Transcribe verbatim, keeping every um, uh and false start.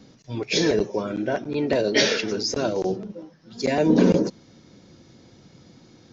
umuco nyarwanda n'indangagaciro zawo byamye